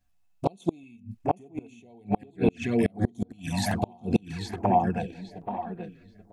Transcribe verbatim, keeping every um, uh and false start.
Once we once we did the show in show in Ricky B's, the bar, the bar, the bar, the bar.